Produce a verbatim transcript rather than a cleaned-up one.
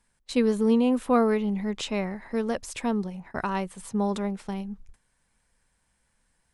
She was leaning forward in her chair, her lips trembling, her eyes a smoldering flame.